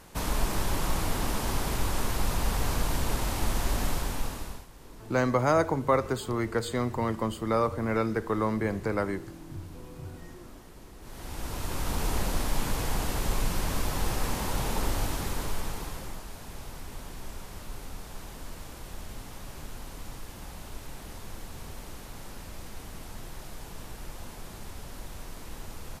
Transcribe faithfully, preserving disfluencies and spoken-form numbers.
La embajada comparte su ubicación con el Consulado General de Colombia en Tel Aviv.